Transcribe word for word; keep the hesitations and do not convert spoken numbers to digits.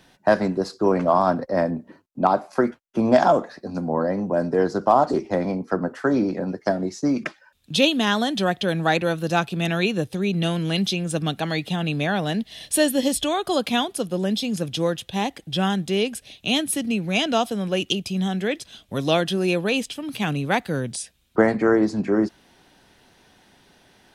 having this going on and not freaking out in the morning when there's a body hanging from a tree in the county seat. Jay Mallon, director and writer of the documentary The Three Known Lynchings of Montgomery County, Maryland, says the historical accounts of the lynchings of George Peck, John Diggs, and Sidney Randolph in the late eighteen hundreds were largely erased from county records. Grand juries and juries